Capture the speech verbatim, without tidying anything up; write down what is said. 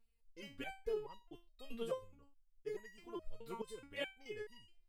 এই ব্যাটটার মান অত্যন্ত জঘন্য। এখানে কি কোনো ভদ্রগোছের ব্যাট নেই নাকি?